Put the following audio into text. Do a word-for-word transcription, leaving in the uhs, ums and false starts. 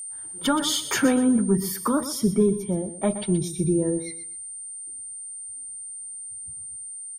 Josh trained with Scott Sedita Acting Studios.